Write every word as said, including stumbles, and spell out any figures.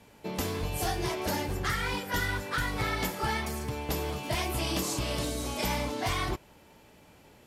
Sonne träumt einfach an der Gut, wenn sie schien.